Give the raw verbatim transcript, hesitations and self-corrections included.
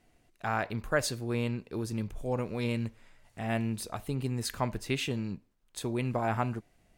Uh, impressive win. It was an important win. And I think in this competition, to win by one hundred